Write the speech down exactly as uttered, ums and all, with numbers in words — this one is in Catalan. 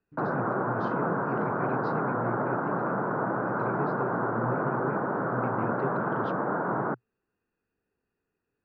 Informació i referència bibliogràfica a través del formulari web Biblioteca Respon.